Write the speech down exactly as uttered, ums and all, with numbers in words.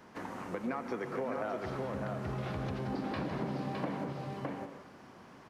But not to the courthouse. Not to the courthouse.